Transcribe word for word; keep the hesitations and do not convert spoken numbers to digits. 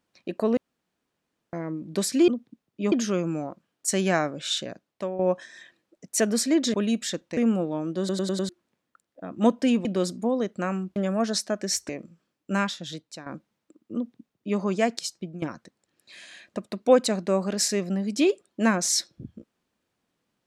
І коли досліджуємо це явище, то це дослідження поліпшити стимулом, мотиву дозволить нам може стати з тим, наше життя, ну, його якість підняти. Тобто потяг до агресивних дій нас